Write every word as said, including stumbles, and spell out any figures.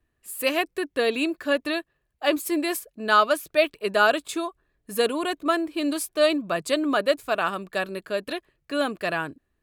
صحت تہٕ تعلیٖم خٲطرٕ أمۍ سٕنٛدِس ناوس پٮ۪ٹھ ادارٕ چھُ ضروٗرت منٛد ہندوستٲنۍ بچن مدد فراہم کرنہٕ خٲطرٕ کٲم کران۔